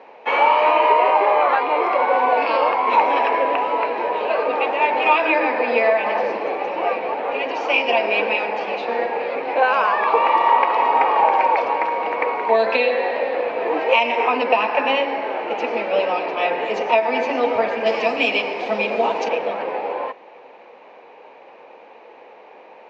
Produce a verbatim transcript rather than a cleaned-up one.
You know, I'm here every year, and it's just, can I just say that I made my own t-shirt? Ah. Work it. And on the back of it, it took me a really long time, is every single person that donated for me to walk today.